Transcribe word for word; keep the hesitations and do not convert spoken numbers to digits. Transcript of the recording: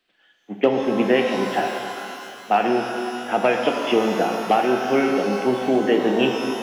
국경수비대 경찰, 마리우 자발적 지원자, 마리우폴 영토 수호대 등이